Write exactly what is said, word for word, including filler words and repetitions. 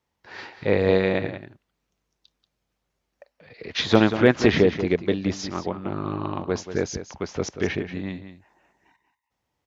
E, e ci sono influenze celtiche, bellissima con eh, queste- questa specie di...